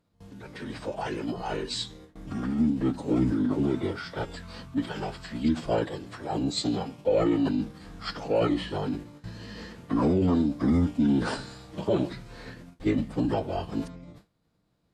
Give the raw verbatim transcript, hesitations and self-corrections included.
Natürlich vor allem als blühende grüne Lunge der Stadt mit einer Vielfalt an Pflanzen, an Bäumen, Sträuchern, Blumen, Blüten und dem wunderbaren